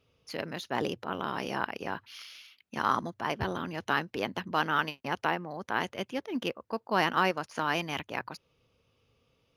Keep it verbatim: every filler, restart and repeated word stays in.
syö myös välipalaa ja ja ja aamupäivällä on jotain pientä banaania tai muuta. Et et jotenkin koko ajan aivot saa energiaa, koska